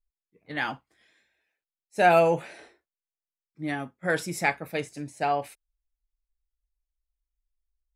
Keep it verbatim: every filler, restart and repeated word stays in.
you know. So, you know, Percy sacrificed himself.